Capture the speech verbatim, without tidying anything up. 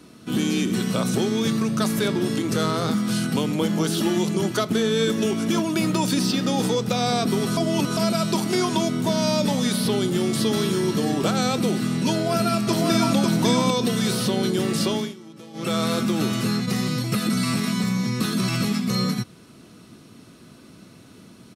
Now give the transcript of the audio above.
Lita foi pro castelo brincar, mamãe pôs flor no cabelo e um lindo vestido rodado. Luara dormiu no colo e sonhou um sonho dourado. Luara dormiu no colo e sonhou um sonho dourado.